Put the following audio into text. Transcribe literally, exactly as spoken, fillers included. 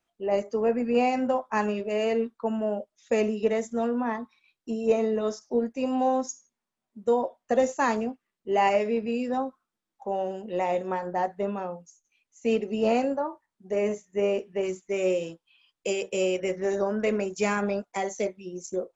la estuve viviendo a nivel como feligres normal y en los últimos dos, tres años la he vivido con la Hermandad de Emaús, sirviendo desde, desde, eh, eh, desde donde me llamen al servicio.